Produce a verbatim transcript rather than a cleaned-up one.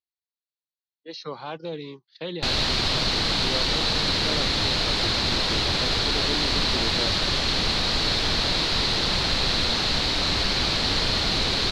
یه شوهر داریم خیلی حساس.